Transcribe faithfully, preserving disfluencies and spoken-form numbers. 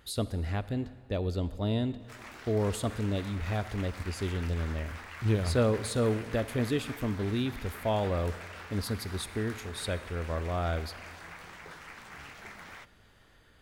something happened that was unplanned, or something that you have to make a decision then and there. Yeah. So, so that transition from belief to follow, in the sense of the spiritual sector of our lives,